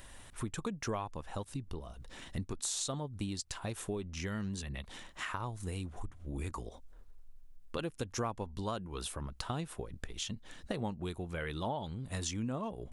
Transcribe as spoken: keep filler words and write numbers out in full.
If we took a drop of healthy blood and put some of these typhoid germs in it, how they would wiggle. But if the drop of blood was from a typhoid patient, they won't wiggle very long, as you know.